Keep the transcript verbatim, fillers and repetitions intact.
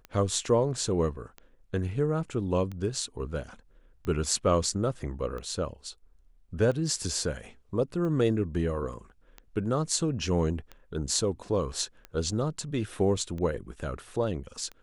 how strong soever, and hereafter love this or that, but espouse nothing but ourselves. That is to say, let the remainder be our own, but not so joined and so close as not to be forced away without flaying us